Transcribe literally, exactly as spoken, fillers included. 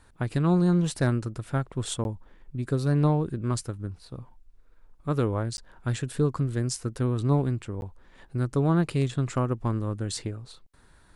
I can only understand that the fact was so, because I know it must have been so. Otherwise, I should feel convinced that there was no interval, and that the one occasion trod upon the other's heels.